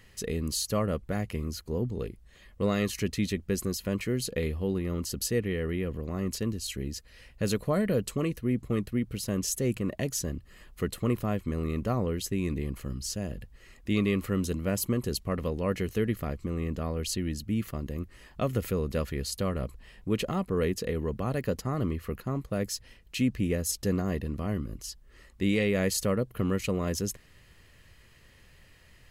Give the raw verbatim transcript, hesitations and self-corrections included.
in startup backings globally. Reliance Strategic Business Ventures, a wholly owned subsidiary of Reliance Industries, has acquired a twenty-three point three percent stake in Exxon for twenty-five million dollars, the Indian firm said. The Indian firm's investment is part of a larger thirty-five million dollars Series B funding of the Philadelphia startup, which operates a robotic autonomy for complex G P S-denied environments. The A I startup commercializes